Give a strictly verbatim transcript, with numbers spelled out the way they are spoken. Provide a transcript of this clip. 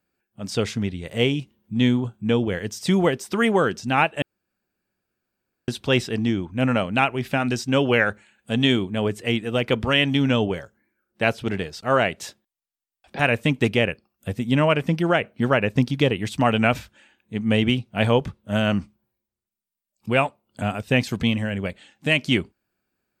on social media. A New Nowhere. It's two words. It's three words. Not a, this place anew. No, no, no. Not we found this nowhere anew. No, it's a like a brand new nowhere. That's what it is. All right, Pat. I think they get it. I think you know what. I think you're right. You're right. I think you get it. You're smart enough. It, maybe. I hope. Um. Well, uh, thanks for being here anyway. Thank you.